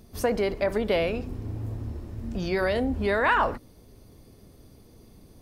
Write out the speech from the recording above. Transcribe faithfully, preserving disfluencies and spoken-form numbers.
I did every day, year in, year out.